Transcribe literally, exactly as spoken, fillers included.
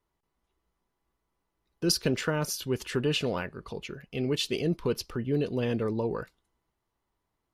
This contrasts with traditional agriculture, in which the inputs per unit land are lower.